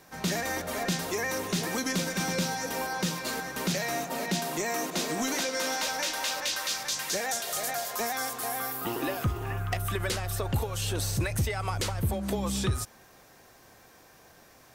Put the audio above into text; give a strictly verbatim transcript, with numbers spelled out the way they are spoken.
Yeah, yeah, we be living our life. Yeah, yeah, we be living our life. Yeah, yeah, yeah. Look, F living life so cautious. Next year I might buy four Porsches.